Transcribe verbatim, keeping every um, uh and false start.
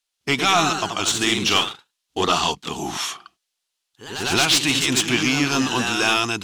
Egal ob als Nebenjob oder Hauptberuf. Lass dich inspirieren und lerne